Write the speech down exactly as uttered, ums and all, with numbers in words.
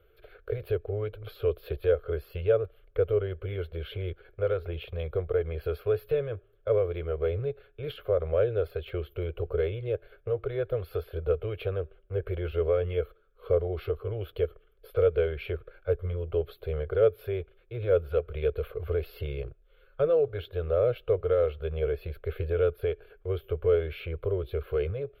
критикует в соцсетях россиян, которые прежде шли на различные компромиссы с властями, а во время войны лишь формально сочувствуют Украине, но при этом сосредоточены на переживаниях хороших русских, страдающих от неудобств иммиграции или от запретов в России. Она убеждена, что граждане Российской Федерации, выступающие против войны,